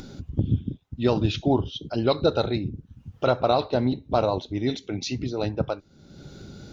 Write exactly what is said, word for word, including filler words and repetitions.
I el discurs, en lloc d'aterrir, preparà el camí per als virils principis de la independència.